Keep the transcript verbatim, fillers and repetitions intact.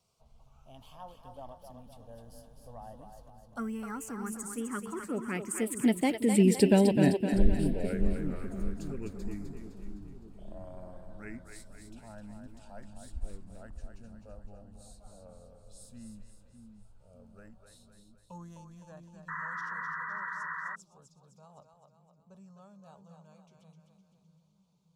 and how it develops in each of those varieties. O E A also wants to see how cultural practices can affect disease development. Fertility, uh, rates, timing, types of nitrogen levels, uh, seed uh, rates. O E A knew that heating moisture encouraged the phosphorus to develop, but he learned that low nitrogen